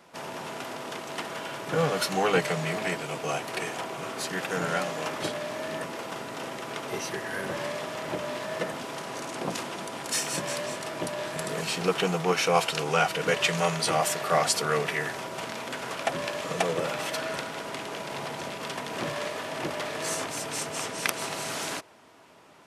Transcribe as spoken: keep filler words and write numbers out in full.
Oh, it looks more like a muley than a blacktail. It's your turn around once. It's your turn. Yeah, she looked in the bush off to the left. I bet your mum's off across the road here. On the left.